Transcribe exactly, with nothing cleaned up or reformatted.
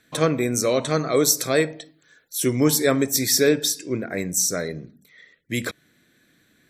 den Satan austreibt, so muss er mit sich selbst uneins sein. Wie